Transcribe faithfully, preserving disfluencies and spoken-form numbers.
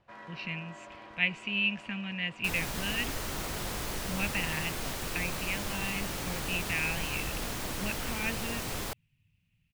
by seeing someone as either good or bad, idealized or devalued. What causes